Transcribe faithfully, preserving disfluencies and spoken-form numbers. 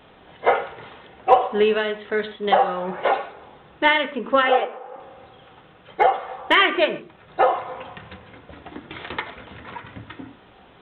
Levi's first sniffle. Madison, quiet. Madison!